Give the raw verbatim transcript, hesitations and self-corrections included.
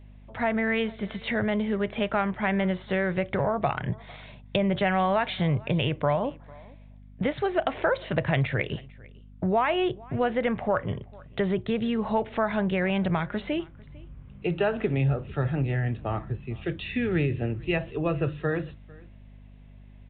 primaries to determine who would take on Prime Minister Viktor Orban in the general election in April. This was a first for the country. Why was it important? Does it give you hope for Hungarian democracy? It does give me hope for Hungarian democracy for two reasons. Yes, it was a first,